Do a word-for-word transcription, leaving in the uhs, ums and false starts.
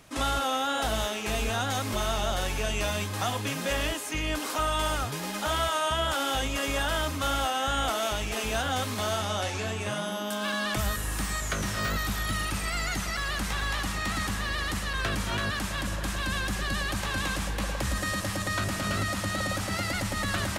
הרבים בשמחה, איי איי איי איי איי איי